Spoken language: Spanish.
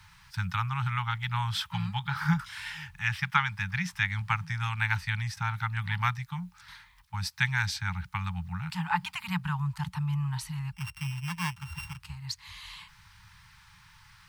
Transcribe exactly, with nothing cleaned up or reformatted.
centrándonos en lo que aquí nos convoca, uh-huh. es ciertamente triste que un partido negacionista del cambio climático pues tenga ese respaldo popular. Claro, aquí te quería preguntar también una serie de cuestiones, ¿no? Como profesor que eres.